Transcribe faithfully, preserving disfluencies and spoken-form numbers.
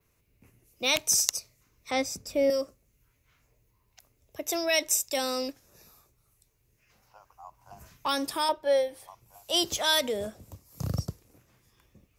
Next has to put some redstone on top of each other.